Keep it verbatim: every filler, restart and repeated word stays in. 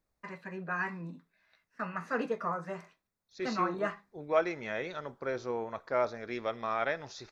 fare i bagni, insomma, solite cose. Sì, Che sì, u- noia. uguali ai miei, hanno preso una casa in riva al mare, non si